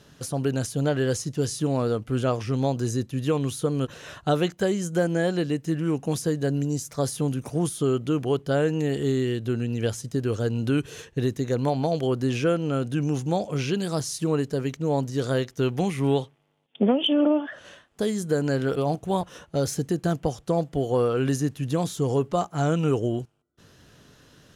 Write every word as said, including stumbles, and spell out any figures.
L'Assemblée nationale et la situation euh, plus largement des étudiants. Nous sommes avec Thaïs Danel, elle est élue au conseil d'administration du Crous de Bretagne et de l'université de Rennes deux. Elle est également membre des jeunes du mouvement Génération. Elle est avec nous en direct. Bonjour. Bonjour. Thaïs Danel, en quoi euh, c'était important pour euh, les étudiants ce repas à un euro ?